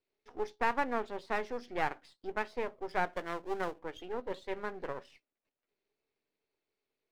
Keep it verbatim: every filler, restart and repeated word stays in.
No li gustaven els assajos llargs i va ser acusat en alguna ocasió de ser mandrós.